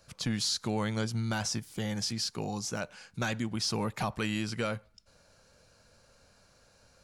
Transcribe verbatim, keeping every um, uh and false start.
to scoring those massive fantasy scores that maybe we saw a couple of years ago.